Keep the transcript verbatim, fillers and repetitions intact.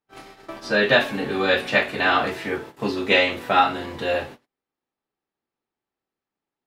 So definitely worth checking out if you're a puzzle game fan and uh,